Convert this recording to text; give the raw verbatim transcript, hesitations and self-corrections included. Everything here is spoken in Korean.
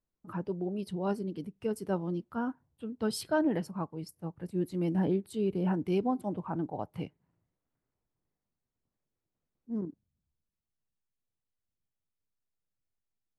가도 몸이 좋아지는 게 느껴지다 보니까 좀 더 시간을 내서 가고 있어. 그래서 요즘에는 한 일주일에 한 네 번 정도 가는 것 같아. 응.